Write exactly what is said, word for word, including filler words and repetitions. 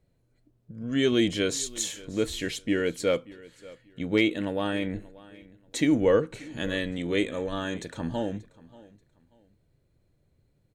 really just lifts your spirits up. You wait in a line to work, and then you wait in a line to come home.